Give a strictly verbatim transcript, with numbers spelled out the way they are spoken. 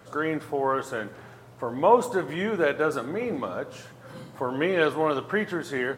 screen for us, and for most of you that doesn't mean much. For me, as one of the preachers here,